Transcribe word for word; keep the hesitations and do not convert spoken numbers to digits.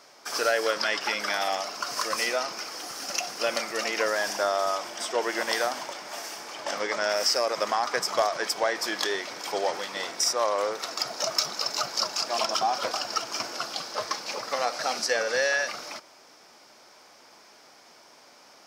Today we're making uh, granita, lemon granita and uh, strawberry granita, and we're going to sell it at the markets, but it's way too big for what we need. So, it's gone on the market. The product comes out of there.